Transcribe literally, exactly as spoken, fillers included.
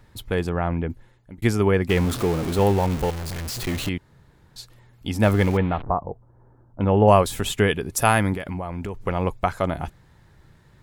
players around him, and because of the way the game was going, it was all long balls against two huge. He's never going to win that battle. And although I was frustrated at the time and getting wound up, when I look back on it, I